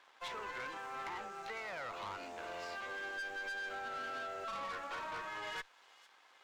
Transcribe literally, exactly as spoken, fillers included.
children and their Hondas.